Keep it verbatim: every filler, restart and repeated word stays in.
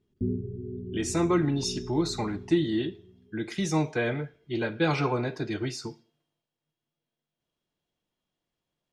Les symboles municipaux sont le théier, le chrysanthème et la bergeronnette des ruisseaux.